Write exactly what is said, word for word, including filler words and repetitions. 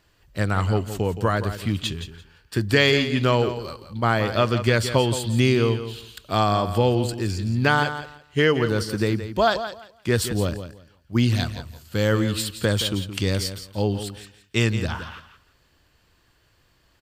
and I hope for a brighter future. Today, you know, my other guest host, Neil uh, Volz, is not here with us today, but guess what? We have a very special guest host in the